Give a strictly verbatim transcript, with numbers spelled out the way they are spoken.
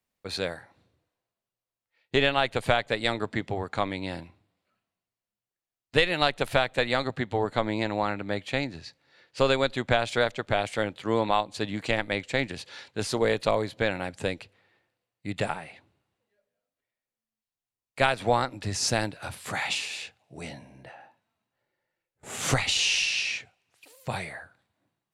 was there. He didn't like the fact that younger people were coming in. They didn't like the fact that younger people were coming in and wanted to make changes. So they went through pastor after pastor and threw them out and said, you can't make changes. This is the way it's always been. And I think, you die. God's wanting to send a fresh wind. Fresh fire.